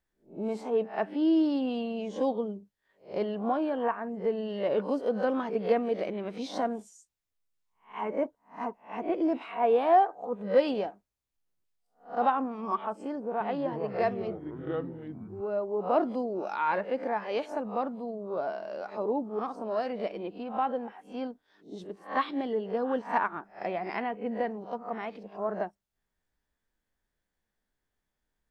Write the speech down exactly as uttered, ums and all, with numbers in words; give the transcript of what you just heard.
مش هيبقى فيه شغل، الميه اللي عند الجزء الضلمه هتتجمد لان مفيش شمس، هتبقى هتقلب حياه قطبيه. طبعا محاصيل زراعيه هتتجمد، وبرضو على فكره هيحصل برضو حروب ونقص موارد، لان في بعض المحاصيل مش بتستحمل الجو الساقعه. يعني انا جدا متفقه معاكي في الحوار ده.